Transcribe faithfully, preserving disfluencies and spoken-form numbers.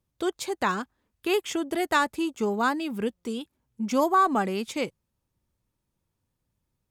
તુચ્છતા કે ક્ષુદ્રતાથી જોવાની વૃત્તિ જોવા મળે છે.